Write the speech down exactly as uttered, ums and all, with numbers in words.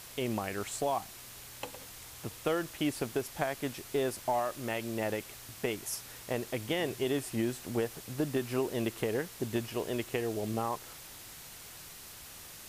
a miter slot. The third piece of this package is our magnetic base. And again, it is used with the digital indicator. The digital indicator will mount